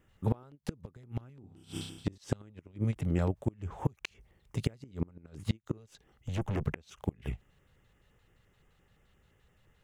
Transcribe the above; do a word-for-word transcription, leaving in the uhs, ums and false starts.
گوان تہٕ بہٕ گٔے مایوٗس زِ سٲنۍ رُوۍمٕتۍ مٮ۪وٕ کُلۍ ہوٚکھۍ تِکیٛازِ یِمن نزدیٖک ٲس یوٗکلِپٹس کُلۍ.